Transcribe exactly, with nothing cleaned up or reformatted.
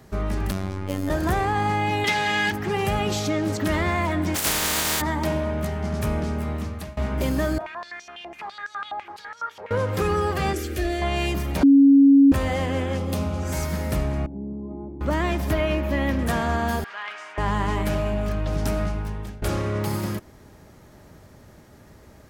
In the light of creation's grand design, in the light to prove his faithfulness, by faith and not by sight.